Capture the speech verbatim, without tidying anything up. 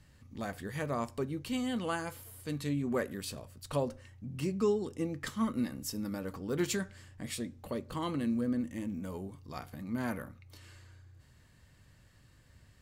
laugh your head off, but you can laugh until you wet yourself. It's called giggle incontinence in the medical literature, actually quite common in women and no laughing matter.